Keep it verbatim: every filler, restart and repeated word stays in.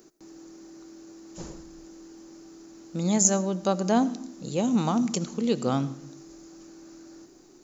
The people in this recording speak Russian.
меня зовут богдан я мамкин хулиган